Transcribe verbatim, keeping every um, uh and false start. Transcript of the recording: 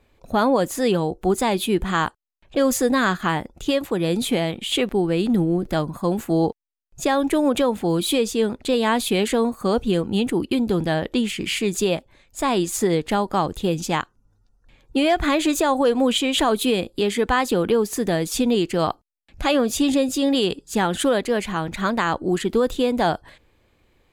还我自由，不再惧怕。六四呐喊，天赋人权，誓不为奴等横幅，将中共政府血腥镇压学生和平民主运动的历史事件再一次昭告天下。纽约磐石教会牧师邵俊也是八九六四的亲历者，他用亲身经历讲述了这场长达五十多天的